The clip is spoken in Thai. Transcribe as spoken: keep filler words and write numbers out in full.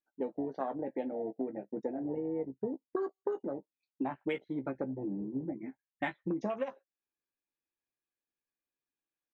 เดี๋ยวกูซ้อมเลยเปียโนกูเนี่ยกูจะนั่งเล่นปุ๊บปุ๊บปุ๊บแล้วนะเวทีมันจะหมุนอย่างเงี้ยนะมึงชอบเรื่อง